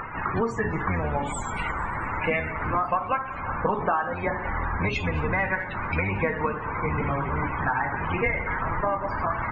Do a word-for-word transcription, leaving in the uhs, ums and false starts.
وصل اتنين ونص. كام؟ فضلك رد عليا مش من دماغك، من الجدول اللي موجود معاك كده.